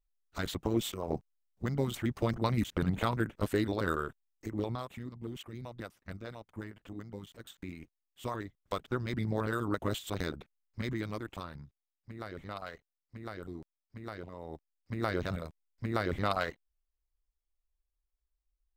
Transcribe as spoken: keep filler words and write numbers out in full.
I suppose so. Windows three point one has been encountered a fatal error. It will now cue the blue screen of death and then upgrade to Windows X P. Sorry, but there may be more error requests ahead. Maybe another time. Miyahai. Miyahu. Miyaho. Miyahana. Miyahai.